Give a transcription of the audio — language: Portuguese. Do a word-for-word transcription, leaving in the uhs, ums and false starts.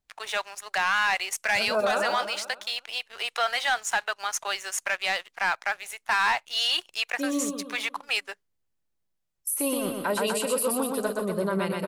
de alguns lugares, pra uhum. eu fazer uma lista aqui e, e planejando, sabe, algumas coisas pra, via... pra, pra visitar e ir pra esses tipos de comida. Sim, a gente, a gente gostou muito da comida na América